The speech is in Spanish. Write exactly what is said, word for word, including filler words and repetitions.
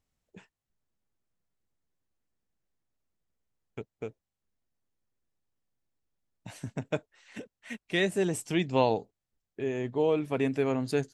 ¿Qué es el streetball? Eh, golf, variante de baloncesto.